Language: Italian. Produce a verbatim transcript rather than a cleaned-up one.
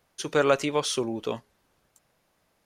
superlativo assoluto.